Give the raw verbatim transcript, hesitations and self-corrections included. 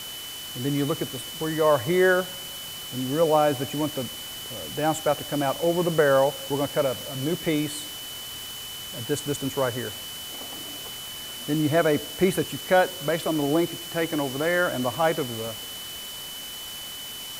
And then you look at the, where you are here, and you realize that you want the uh, downspout to come out over the barrel. We're going to cut a, a new piece at this distance right here. Then you have a piece that you cut based on the length that you've taken over there and the height of the